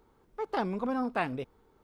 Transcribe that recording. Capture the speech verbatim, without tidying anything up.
ไม่แต่งมันก็ไม่ต้องแต่งดิ